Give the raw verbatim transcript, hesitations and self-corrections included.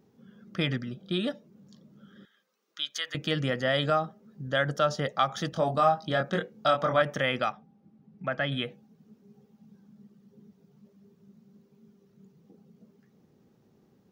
फीडबली, ठीक है। पीछे धकेल दिया जाएगा, दृढ़ता से आकर्षित होगा या फिर अप्रवाहित रहेगा, बताइए।